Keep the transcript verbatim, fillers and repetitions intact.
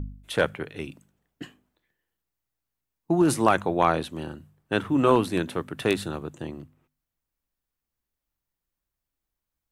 Chapter eight. Who is like a wise man, and who knows the interpretation of a thing?